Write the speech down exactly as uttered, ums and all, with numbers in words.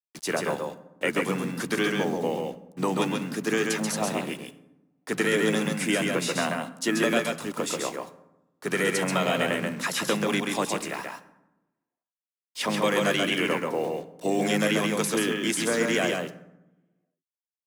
일지라도 애굽은 그들을 모으고 노금은 그들을 장사하리니 그들의 은은 귀한 것이나 찔레가 덮을 것이요 그들의 장막 안에는 가시덩굴이 퍼지리라. 형벌의 날이 이르렀고 보응의 날이 온 것을 이스라엘이 알